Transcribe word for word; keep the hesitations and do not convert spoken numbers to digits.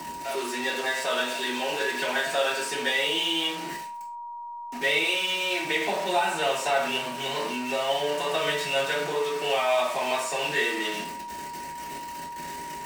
a cozinha do restaurante Limonga, que é um restaurante assim bem... bem, bem popularzão, sabe? Não, não, não totalmente não de acordo com a formação dele.